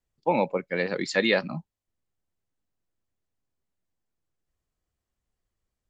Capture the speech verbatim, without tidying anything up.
Supongo, porque les avisarías, ¿no?